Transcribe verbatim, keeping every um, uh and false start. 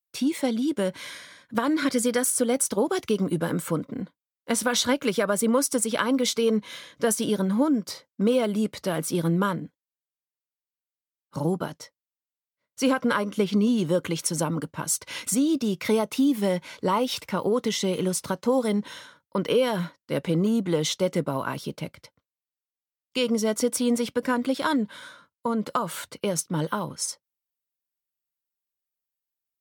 Tiefe Liebe. Wann hatte sie das zuletzt Robert gegenüber empfunden? Es war schrecklich, aber sie musste sich eingestehen, dass sie ihren Hund mehr liebte als ihren Mann. Robert. Sie hatten eigentlich nie wirklich zusammengepasst. Sie, die kreative, leicht chaotische Illustratorin, und er, der penible Städtebauarchitekt. Gegensätze ziehen sich bekanntlich an und oft erst mal aus.